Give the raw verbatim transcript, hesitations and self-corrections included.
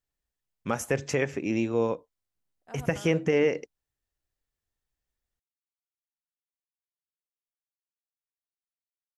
MasterChef y digo, esta Ajá. gente